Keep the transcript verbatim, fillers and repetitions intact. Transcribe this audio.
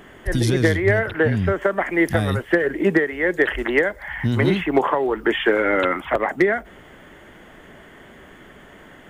الإدارية لا سامحني ثم مسائل إدارية داخلية مانيش مخول باش نصرح بها.